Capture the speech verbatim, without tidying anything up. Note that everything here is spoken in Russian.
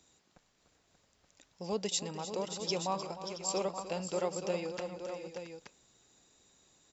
лодочный мотор ямаха сорок эндура выдает